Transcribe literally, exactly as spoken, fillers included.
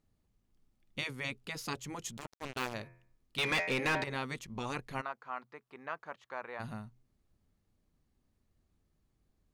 ਇਹ ਵੇਖ ਕੇ ਸੱਚਮੁੱਚ ਦੁੱਖ ਹੁੰਦਾ ਹੈ ਕਿ ਮੈਂ ਇਨ੍ਹਾਂ ਦਿਨਾਂ ਵਿੱਚ ਬਾਹਰ ਖਾਣਾ ਖਾਣ 'ਤੇ ਕਿੰਨਾ ਖਰਚ ਕਰ ਰਿਹਾ ਹਾਂ।